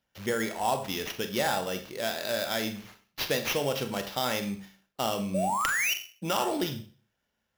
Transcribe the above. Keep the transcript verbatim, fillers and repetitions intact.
very obvious. But yeah, like uh, I spent so much of my time um, not only